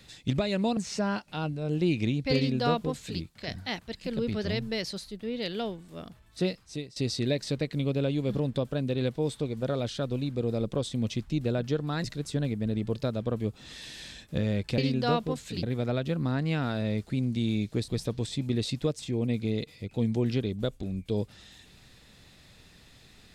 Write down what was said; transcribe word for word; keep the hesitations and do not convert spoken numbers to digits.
Il Bayern Monza ad Allegri per, per il, il dopo, dopo Flick, Flick. Eh, perché Hai lui capito? Potrebbe sostituire Love. Sì, sì, sì, sì, l'ex tecnico della Juve pronto a prendere il posto, che verrà lasciato libero dal prossimo C T della Germania. Iscrizione che viene riportata proprio eh, che il dopo Flick arriva dalla Germania, e eh, quindi quest- questa possibile situazione che eh, coinvolgerebbe appunto